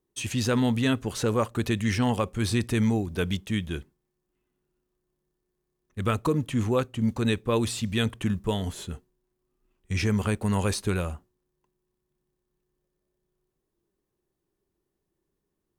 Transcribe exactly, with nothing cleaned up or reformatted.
Suffisamment bien pour savoir que t'es du genre à peser tes mots, d'habitude. Eh ben, comme tu vois, tu me connais pas aussi bien que tu le penses. Et j'aimerais qu'on en reste là.